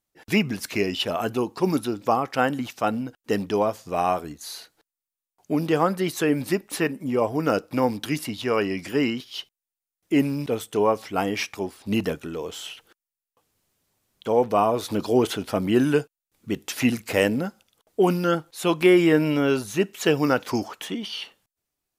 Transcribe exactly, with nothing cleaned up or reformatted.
Wiebelskirche, also kommen sie wahrscheinlich von dem Dorf Waris. Und die haben sich so im siebzehnten Jahrhundert, noch im dreißigjährigen Krieg, in das Dorf Leistruff niedergelassen. Da war es eine große Familie mit viel Kennen. Und so gehen siebzehnhundertfünfzig